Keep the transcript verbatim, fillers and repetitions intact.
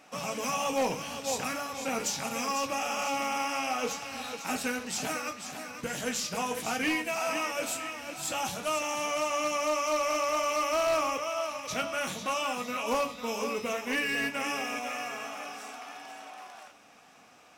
هوا و سرم در شراب است، از امشب بهشت آفرین است. زهرا که مهمان ام البنین است.